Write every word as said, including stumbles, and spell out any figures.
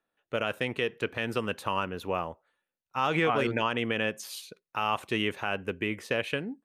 but I think it depends on the time as well. Arguably, ninety minutes after you've had the big session